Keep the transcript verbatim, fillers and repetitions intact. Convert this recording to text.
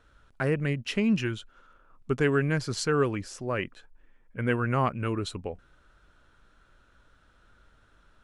I had made changes, but they were necessarily slight, and they were not noticeable.